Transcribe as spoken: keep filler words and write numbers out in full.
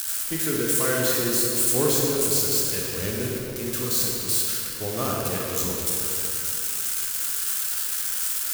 Speaker that fires his forced emphasis at random into a sentence will not get results.